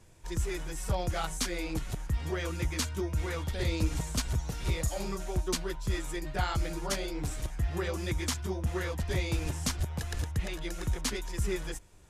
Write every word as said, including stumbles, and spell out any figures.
This here the song I sing. Real niggas do real things. Yeah, on the road to riches and diamond rings. Real niggas do real things. Hanging with the bitches, here's the